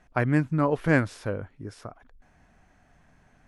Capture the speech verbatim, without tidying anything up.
"I meant no offence, sir," he sighed.